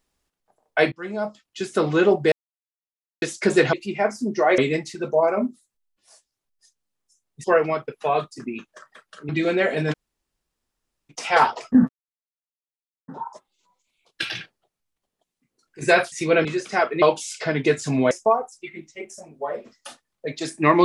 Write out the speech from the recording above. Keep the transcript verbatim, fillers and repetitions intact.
I bring up just a little bit, just because it helps. If you have some dry right into the bottom, that's where I want the fog to be. You do in there, and then tap. Because that's, see what I mean? You just tap, and it helps kind of get some white spots. You can take some white, like just normal.